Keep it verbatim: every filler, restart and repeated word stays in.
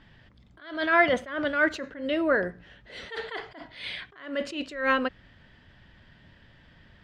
I'm an artist. I'm an entrepreneur. I'm a teacher. I'm a